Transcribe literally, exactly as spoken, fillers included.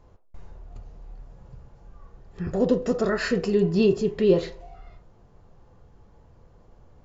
буду потрошить людей теперь